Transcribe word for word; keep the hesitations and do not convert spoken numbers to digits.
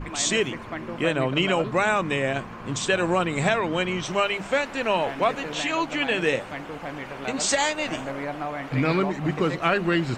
City. You know, Nino Brown there, instead of running heroin, he's running fentanyl while the children are there. Insanity. Now let me, because I raised